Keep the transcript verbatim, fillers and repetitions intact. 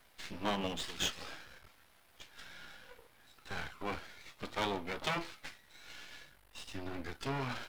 Мама услышала. Так, вот, потолок готов. Стена готова.